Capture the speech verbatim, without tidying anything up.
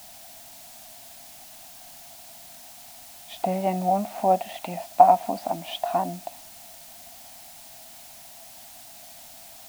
Stell dir nun vor, du stehst barfuß am Strand.